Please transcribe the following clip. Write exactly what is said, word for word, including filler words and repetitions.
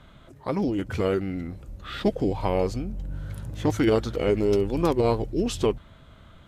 Hallo, ihr kleinen Schokohasen. Ich hoffe, ihr hattet eine wunderbare Oster...